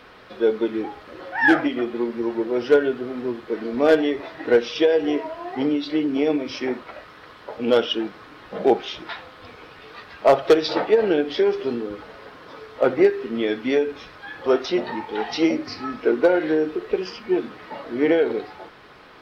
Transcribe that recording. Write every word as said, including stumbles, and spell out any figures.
Да, были, любили друг друга, уважали друг друга, понимали, прощали и несли немощи нашей общей. А второстепенное все остальное. Обед, не обед, платить, не платить и так далее. Это второстепенно. Уверяю вас.